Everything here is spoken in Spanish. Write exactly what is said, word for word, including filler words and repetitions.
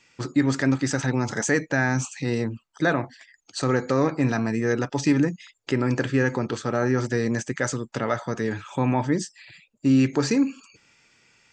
ir buscando quizás algunas recetas, eh, claro, sobre todo en la medida de la posible, que no interfiera con tus horarios de, en este caso, tu trabajo de home office. Y pues sí,